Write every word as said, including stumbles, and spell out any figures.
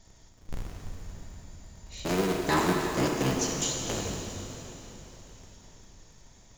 фильм танк т тридцать четыре